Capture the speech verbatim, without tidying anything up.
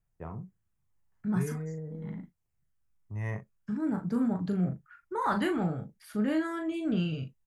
じゃん。まあそうですね。ね。どうな、どうも、でも、まあでも、それなりに